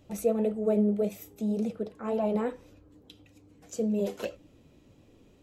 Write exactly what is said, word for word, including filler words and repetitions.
Obviously I'm going to go in with the liquid eyeliner to make it